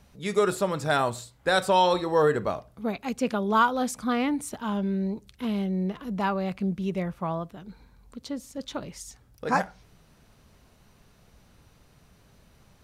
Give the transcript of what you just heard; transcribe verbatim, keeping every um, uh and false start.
You go to someone's house, that's all you're worried about. Right. I take a lot less clients, um, and that way I can be there for all of them, which is a choice. Like,